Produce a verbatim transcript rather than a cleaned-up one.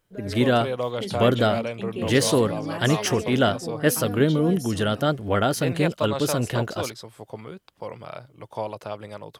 गिरा, बर्दा, जेसोर आनी छोटिला हे सगळे मेळून गुजरातांत व्हडा संख्येन अल्पसंख्यांक आसात.